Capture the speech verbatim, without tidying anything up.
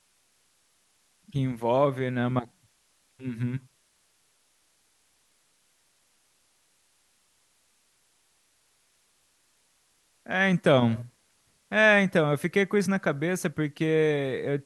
que envolve, né? Uma... Uhum. É, então. É, então, eu fiquei com isso na cabeça porque eu